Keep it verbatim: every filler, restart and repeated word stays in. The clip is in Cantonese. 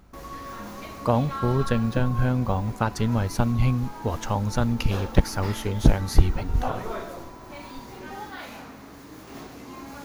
港府正將香港發展為新興和創新企業的首選上市平台